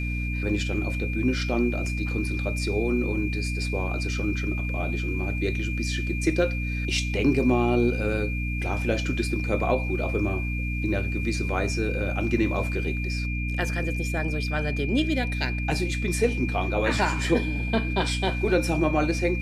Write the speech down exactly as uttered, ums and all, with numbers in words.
Wenn ich dann auf der Bühne stand, also die Konzentration und das, das war also schon, schon abartig und man hat wirklich ein bisschen gezittert. Ich denke mal, äh, klar, vielleicht tut es dem Körper auch gut, auch wenn man in einer gewissen Weise äh, angenehm aufgeregt ist. Also kannst du jetzt nicht sagen, so ich war seitdem nie wieder krank? Also ich bin selten krank, aber ich, ich, ich, gut, dann sagen wir mal, das hängt